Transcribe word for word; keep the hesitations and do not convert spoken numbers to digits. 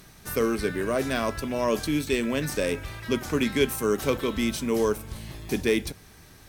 Thursday. But right now, tomorrow, Tuesday, and Wednesday look pretty good for Cocoa Beach North to Daytona.